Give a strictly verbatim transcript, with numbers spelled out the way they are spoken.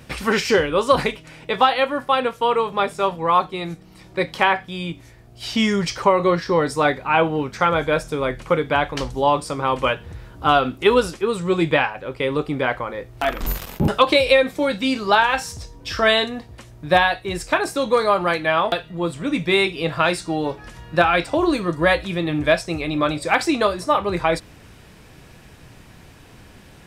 For sure. Those are like, if I ever find a photo of myself rocking the khaki huge cargo shorts, like I will try my best to like put it back on the vlog somehow, but um, it was it was really bad, okay, looking back on it. Okay, and for the last trend that is kind of still going on right now, but was really big in high school that I totally regret even investing any money to. Actually, no, it's not really high school.